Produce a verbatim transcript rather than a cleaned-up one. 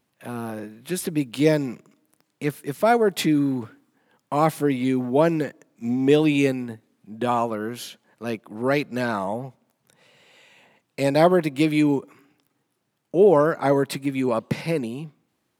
uh, just to begin, if if I were to offer you one million dollars, like right now, and I were to give you, or I were to give you a penny,